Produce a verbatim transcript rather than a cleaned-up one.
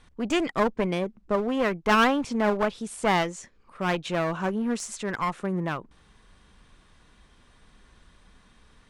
We didn't open it, but we are dying to know what he says, cried Jo, hugging her sister and offering the note.